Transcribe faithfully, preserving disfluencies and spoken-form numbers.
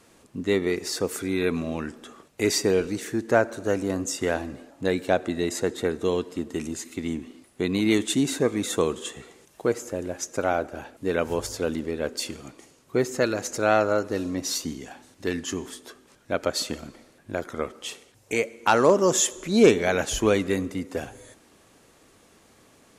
deve soffrire molto, essere rifiutato dagli anziani, dai capi dei sacerdoti e degli scribi, venire ucciso e risorgere. Questa è la strada della vostra liberazione. Questa è la strada del Messia, del giusto, la passione, la croce. E a loro spiega la sua identità.